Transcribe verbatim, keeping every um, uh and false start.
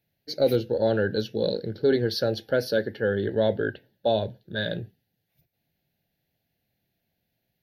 Six others were honored as well, including her son's press secretary, Robert "Bob" Mann.